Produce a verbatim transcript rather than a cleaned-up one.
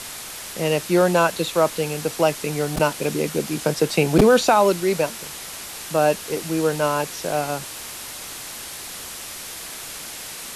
And if you're not disrupting and deflecting, you're not going to be a good defensive team. We were solid rebounding, but it, we were not uh,